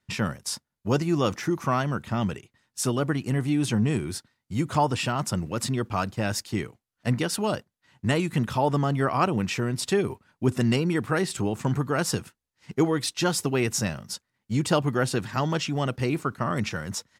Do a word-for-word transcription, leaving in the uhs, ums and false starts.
Insurance. Whether you love true crime or comedy, celebrity interviews or news, you call the shots on what's in your podcast queue. And guess what? Now you can call them on your auto insurance too with the Name Your Price tool from Progressive. It works just the way it sounds. You tell Progressive how much you want to pay for car insurance,